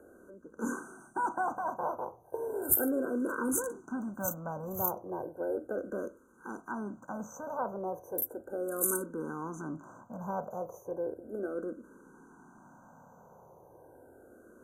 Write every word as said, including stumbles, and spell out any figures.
I mean, I, I make pretty good money, not not great, but but I, I, I should have enough to, to pay all my bills and, and have extra to, you know, to